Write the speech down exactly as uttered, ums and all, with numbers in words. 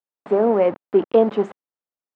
with the interest